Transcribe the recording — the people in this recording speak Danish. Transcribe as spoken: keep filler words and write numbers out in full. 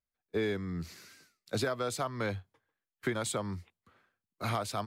Øhm, altså, jeg har været sammen med kvinder, som har samme